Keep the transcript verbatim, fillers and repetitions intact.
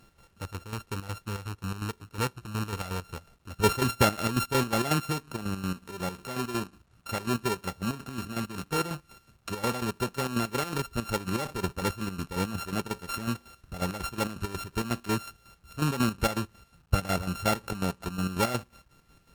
la persona que más viajes en mundo, que más en el mundo de Agua. La propuesta, ahí está el balance con el alcalde saliente de Tlajomulco, Ismael del Toro, que ahora le toca una gran responsabilidad, pero para eso le invitaremos en otra ocasión para hablar solamente de ese tema que es fundamental para avanzar como comunidad